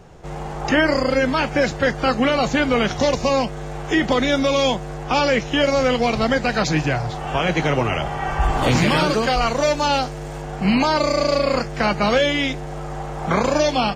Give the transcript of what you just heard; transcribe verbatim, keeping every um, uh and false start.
¡Qué remate espectacular haciendo el Escorzo y poniéndolo a la izquierda del guardameta Casillas! Spalletti Carbonara. Marca la Roma, marca Tadei, Roma